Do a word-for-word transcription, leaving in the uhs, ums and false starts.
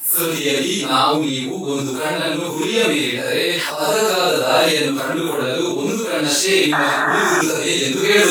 ಕೃತಿಯಲ್ಲಿ ನಾವು ನೀವು ಒಂದು ಕಣ್ಣನ್ನು ಗುರಿಯ ಮೇಲಿಟ್ಟರೆ ಹದಕಾದ ದಾರಿಯನ್ನು ಕಂಡುಕೊಳ್ಳಲು ಒಂದು ಕಣ್ಣಷ್ಟೇ ನಿಮಗೆ ಉಳಿದಿರುತ್ತದೆ ಎಂದು ಹೇಳುತ್ತಾರೆ.